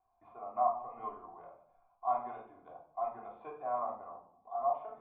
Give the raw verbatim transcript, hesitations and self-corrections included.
that I'm not familiar with, I'm going to do that. I'm going to sit down, I'm going to, and I'll show you